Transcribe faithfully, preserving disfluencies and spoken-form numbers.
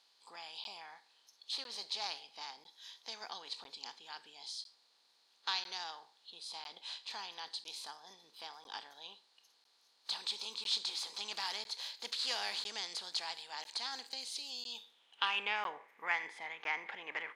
gray hair. She was a J then. They were always pointing out the obvious. "I know," he said, trying not to be sullen and failing utterly. "Don't you think you should do something about it? The pure humans will drive you out of town if they see." "I know," Wren said again, putting a bit of